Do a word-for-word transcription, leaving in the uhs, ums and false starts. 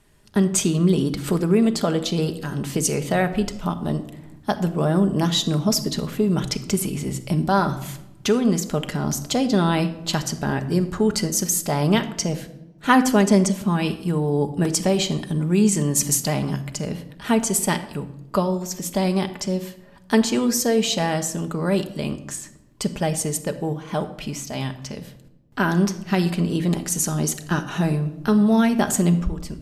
and team lead for the Rheumatology and Physiotherapy Department at the Royal National Hospital for Rheumatic Diseases in Bath. During this podcast, Jade and I chat about the importance of staying active, how to identify your motivation and reasons for staying active, how to set your goals for staying active, and she also shares some great links to places that will help you stay active, and how you can even exercise at home and why that's an important